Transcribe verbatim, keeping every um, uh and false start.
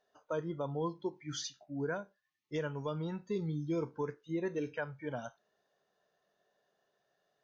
appariva molto più sicura, era nuovamente il miglior portiere del campionato.